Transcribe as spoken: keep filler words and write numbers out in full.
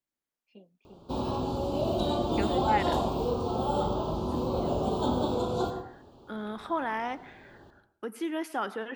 挺挺挺可爱的。嗯，后来我记着小学的